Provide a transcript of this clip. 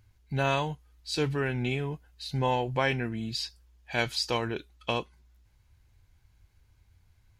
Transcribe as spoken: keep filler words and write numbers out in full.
Now, several new, small wineries have started up.